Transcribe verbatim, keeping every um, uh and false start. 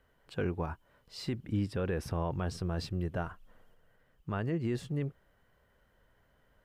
절과 십이 절에서 말씀하십니다. 만일 예수님